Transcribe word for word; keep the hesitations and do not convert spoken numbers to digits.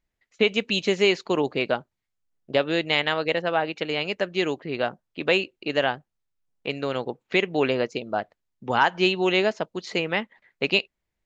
फिर ये पीछे से इसको रोकेगा। जब ये नैना वगैरह सब आगे चले जाएंगे तब ये रोकेगा कि भाई इधर आ, इन दोनों को। फिर बोलेगा सेम बात, बात यही बोलेगा, सब कुछ सेम है, लेकिन